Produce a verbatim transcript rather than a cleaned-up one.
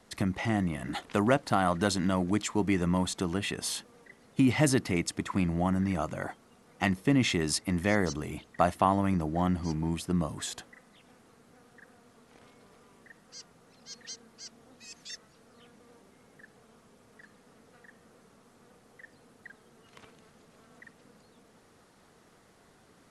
companion, the reptile doesn't know which will be the most delicious. He hesitates between one and the other, and finishes invariably by following the one who moves the most.